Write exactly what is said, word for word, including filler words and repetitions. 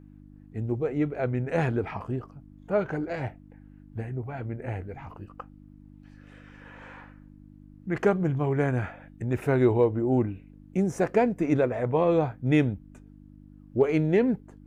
انه بقى يبقى من اهل الحقيقة. ترك الاهل لانه بقى من اهل الحقيقة. نكمل مولانا النفاري وهو بيقول: ان سكنت الى العبارة نمت، وان نمت